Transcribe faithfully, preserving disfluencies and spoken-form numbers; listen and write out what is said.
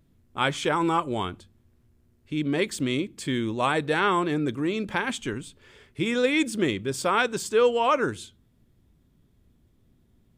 I shall not want. He makes me to lie down in the green pastures. He leads me beside the still waters.